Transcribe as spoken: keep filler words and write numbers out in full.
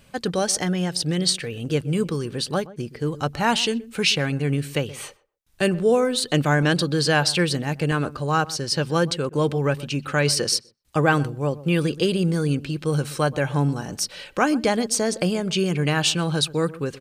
to bless M A F's ministry and give new believers like Liku a passion for sharing their new faith. And wars, environmental disasters, and economic collapses have led to a global refugee crisis. Around the world, nearly eighty million people have fled their homelands. Brian Dennett says A M G International has worked with